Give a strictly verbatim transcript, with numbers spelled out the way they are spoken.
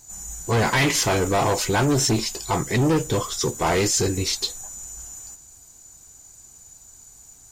Euer Einfall war auf lange Sicht am Ende doch so weise nicht.